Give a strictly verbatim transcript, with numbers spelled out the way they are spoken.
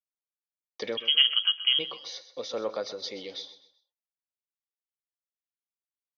¿Triunfos o solo calzoncillos?